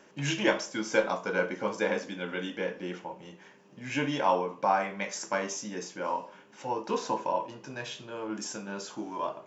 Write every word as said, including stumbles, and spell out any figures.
usually I'm still sad after that because that has been a really bad day for me. Usually I will buy McSpicy as well. For those of our international listeners who are